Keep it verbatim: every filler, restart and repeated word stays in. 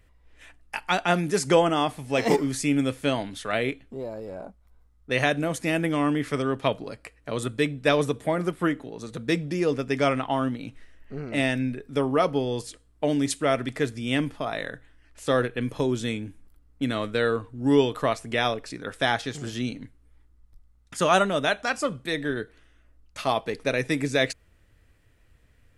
I, I'm just going off of like what we've seen in the films, right? Yeah, yeah. They had no standing army for the Republic. That was a big. That was the point of the prequels. It's a big deal that they got an army, mm. and the rebels only sprouted because the Empire started imposing, you know, their rule across the galaxy, their fascist mm. regime. So I don't know. That that's a bigger topic that I think is actually.